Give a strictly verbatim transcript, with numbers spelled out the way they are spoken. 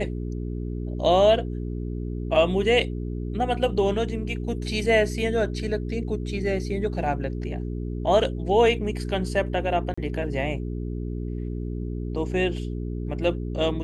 और अ, मुझे ना मतलब दोनों जिनकी कुछ चीज़ें ऐसी हैं जो अच्छी लगती हैं, कुछ चीज़ें ऐसी हैं जो खराब लगती हैं, और वो एक मिक्स कंसेप्ट अगर अपन लेकर जाएं तो फिर मतलब अ,